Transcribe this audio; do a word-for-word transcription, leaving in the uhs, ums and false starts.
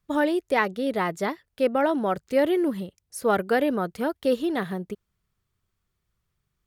ଭଳି ତ୍ୟାଗୀ ରାଜା କେବଳ ମର୍ତ୍ତ୍ୟରେ ନୁହେଁ, ସ୍ଵର୍ଗରେ ମଧ୍ୟ କେହି ନାହାନ୍ତି ।